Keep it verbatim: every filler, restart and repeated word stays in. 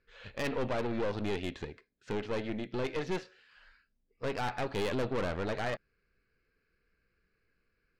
And oh, by the way, you also need a heat sink. So it's like you need, like, it's just, like, I, okay, yeah, like, whatever. Like, I,